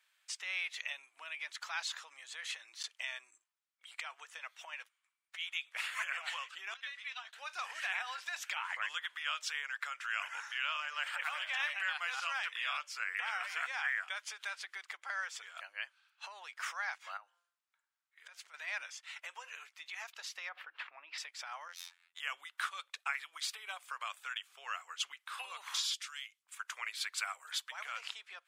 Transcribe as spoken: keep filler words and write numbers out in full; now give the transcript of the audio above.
stage and went against classical musicians, and you got within a point of beating them. Well, you know, they'd be like, "What the? Who the hell is this guy?" Well, look at Beyonce and her country album. You know, I like, I like okay, to compare myself right. to Beyonce. Yeah, All right, yeah. yeah. that's a, that's a good comparison. Yeah. Okay. Holy crap! Wow. That's bananas. And what did you have to stay up for twenty-six hours? Yeah, we cooked. I we stayed up for about thirty-four hours. We cooked oh. straight for twenty-six hours. Why would they keep you up